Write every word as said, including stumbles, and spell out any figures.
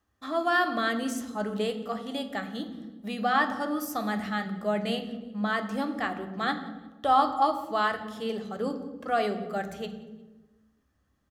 अथवा मानिसहरूले कहिलेकाहीँ विवादहरू समाधान गर्ने माध्यमका रूपमा टग अफ वार खेलहरू प्रयोग गर्थे।